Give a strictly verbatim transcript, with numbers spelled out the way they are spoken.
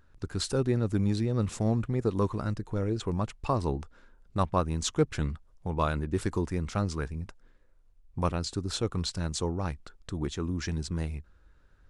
The custodian of the museum informed me that local antiquaries were much puzzled, not by the inscription or by any difficulty in translating it, but as to the circumstance or rite to which allusion is made.